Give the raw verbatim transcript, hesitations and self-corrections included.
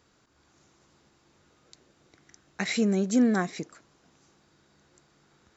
афина иди нафиг